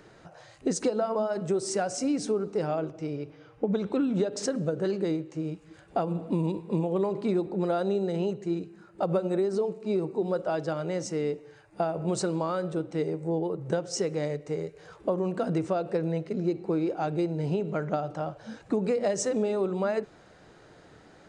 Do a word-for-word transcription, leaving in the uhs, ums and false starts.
इसके अलावा जो सियासी सूरत हाल थी वो बिल्कुल यकसर बदल गई थी। अब मुग़लों की हुक्मरानी नहीं थी, अब अंग्रेज़ों की हुकूमत आ जाने से मुसलमान जो थे वो दब से गए थे और उनका दिफा करने के लिए कोई आगे नहीं बढ़ रहा था, क्योंकि ऐसे में उलमाए